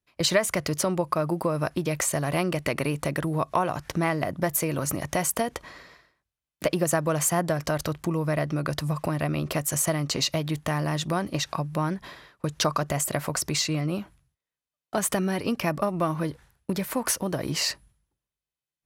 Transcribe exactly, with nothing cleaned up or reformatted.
és reszkető combokkal guggolva igyekszel a rengeteg réteg ruha alatt, mellett becélozni a tesztet, de igazából a száddal tartott pulóvered mögött vakon reménykedsz a szerencsés együttállásban, és abban, hogy csak a tesztre fogsz pisilni, aztán már inkább abban, hogy ugye fogsz oda is.